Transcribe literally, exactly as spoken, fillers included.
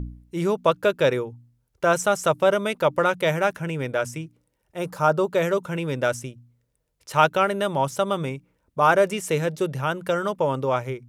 इहो पक करियो त असां सफ़र में कपड़ा कहिड़ा खणी वेंदासीं ऐं खाधो कहिड़ो खणी वेंदासीं, छाकाणि इन मौसम में ॿार जी सिहत जो ध्यान करणो पवंदो आहे।